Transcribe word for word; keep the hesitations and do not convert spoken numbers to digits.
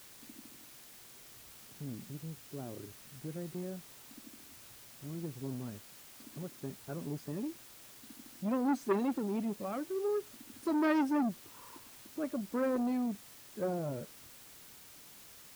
Hmm, eating flowers. Good idea? Only gives one life. How much san- I don't lose sanity? You don't lose sanity from eating flowers anymore? It's amazing! It's like a brand new, uh,